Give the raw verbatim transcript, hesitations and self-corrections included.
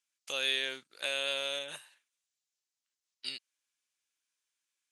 طيب آه... م-